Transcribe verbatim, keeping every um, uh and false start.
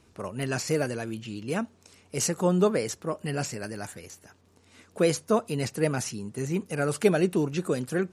nella sera della vigilia e secondo vespro nella sera della festa. Questo, in estrema sintesi, era lo schema liturgico entro il